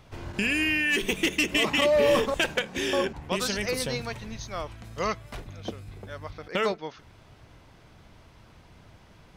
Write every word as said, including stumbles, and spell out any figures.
Wat is het ene ding wat je niet snapt? Huh? Ja, wacht even, ik koop of...